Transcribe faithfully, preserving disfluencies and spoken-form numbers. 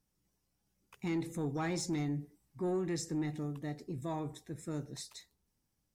And for wise men, gold is the metal that evolved the furthest.